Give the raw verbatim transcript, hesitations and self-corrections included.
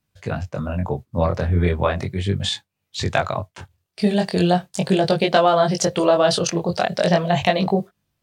kyllä tämmöinen niin kuin nuorten hyvinvointikysymys sitä kautta. Kyllä, kyllä. Ja kyllä toki tavallaan sit se tulevaisuuslukutaito ja semmoinen ehkä niin kuin